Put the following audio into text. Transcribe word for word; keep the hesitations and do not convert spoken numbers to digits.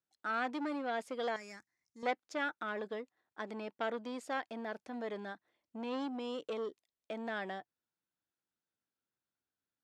ആദിമനിവാസികളായ ലെപ്ച ആളുകൾ അതിനെ പറുദീസ എന്നർത്ഥം വരുന്ന നെയ് മേയ് എൽ എന്നാണ്